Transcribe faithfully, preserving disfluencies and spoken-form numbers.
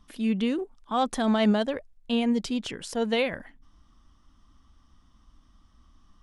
If you do, I'll tell my mother and the teacher, so there.